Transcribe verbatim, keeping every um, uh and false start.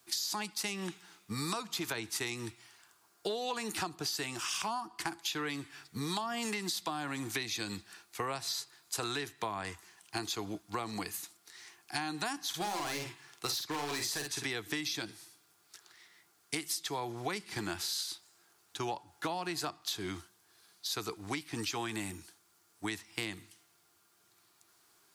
exciting, motivating, all-encompassing, heart-capturing, mind-inspiring vision for us to live by and to run with. And that's why the scroll is said to be a vision. It's to awaken us to what God is up to so that we can join in with him.